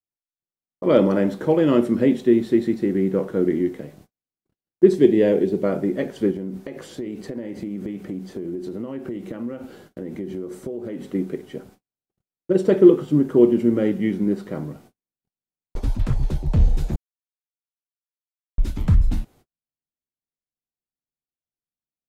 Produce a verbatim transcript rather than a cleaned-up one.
Hello, my name's Colin, I'm from H D C C T V dot co dot U K. This video is about the X-Vision X C ten eighty V P two. This is an I P camera and it gives you a full H D picture. Let's take a look at some recordings we made using this camera.